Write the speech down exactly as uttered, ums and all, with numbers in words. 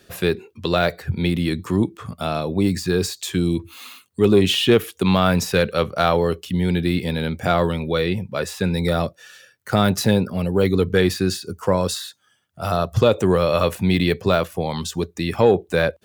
Fit Black Media Group. Uh, we exist to really shift the mindset of our community in an empowering way by sending out content on a regular basis across a plethora of media platforms with the hope that